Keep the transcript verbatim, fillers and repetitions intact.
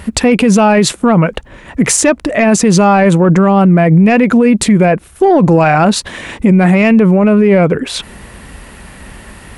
take his eyes from it, except as his eyes were drawn magnetically to that full glass in the hand of one of the others.